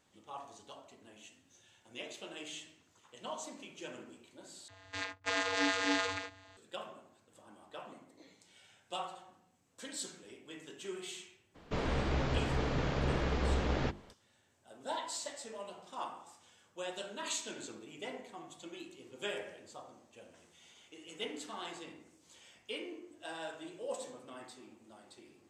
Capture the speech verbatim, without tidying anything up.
on the part of his adopted nation. And the explanation is not simply German weakness, the government, the Weimar government, but principally with the Jewish evil. And that sets him on a path where the nationalism that he then comes to meet in Bavaria, in southern Germany, it, it then ties in. In uh, the autumn of nineteen nineteen,